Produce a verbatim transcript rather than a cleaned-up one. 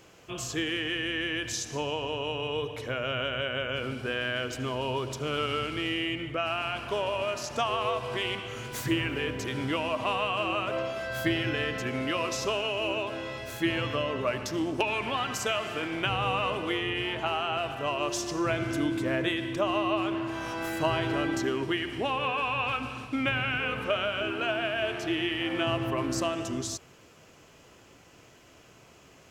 Once it's spoken, there's no turning back or stopping. Feel it in your heart, feel it in your soul. Feel the right to own oneself, and now we have the strength to get it done. Fight until we've won, never letting up from sun to sun.